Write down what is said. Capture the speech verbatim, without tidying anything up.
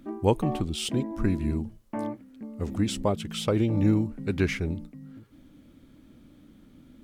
Welcome to the sneak preview of GreaseSpot's exciting new edition